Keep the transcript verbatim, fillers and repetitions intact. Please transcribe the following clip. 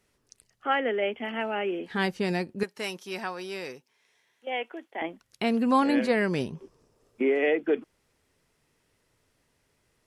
Hi, Lolita. How are you? Hi, Fiona. Good, thank you. How are you? Yeah, good, thanks. And good morning, yeah. Jeremy. Yeah, good